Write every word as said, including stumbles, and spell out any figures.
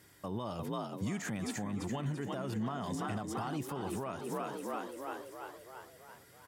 A love, a love you transformed one hundred thousand miles and a body full of rust.